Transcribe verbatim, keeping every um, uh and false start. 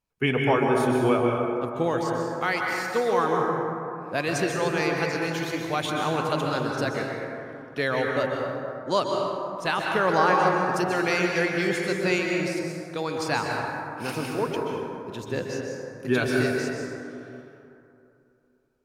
being a part of this as well. Of course. All right, Storm, that is his real name, has an interesting question. I want to touch on that in a second, Daryl. But look, South Carolina, it's in their name. They're used to things going south. And that's unfortunate. It just is. It yes. just is.